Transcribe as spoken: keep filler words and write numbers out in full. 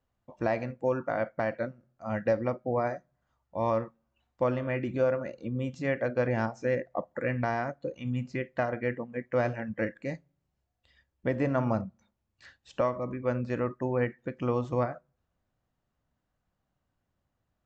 Flag and pole pattern develop हुआ है और पॉलीमेडिक्योर में इमीडिएट अगर यहाँ से अप ट्रेंड आया तो इमीडिएट टारगेट होंगे ट्वेल्व हंड्रेड के with in a month. Stock अभी वन ज़ीरो टू एट पे क्लोज हुआ है।